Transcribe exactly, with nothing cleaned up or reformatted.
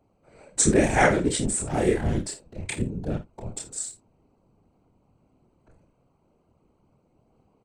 zu der herrlichen Freiheit der Kinder Gottes.